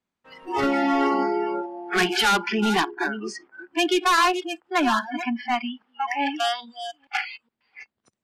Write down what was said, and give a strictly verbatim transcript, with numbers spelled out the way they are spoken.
Great job cleaning up, girls. Pinkie Pie, lay off the confetti, okay?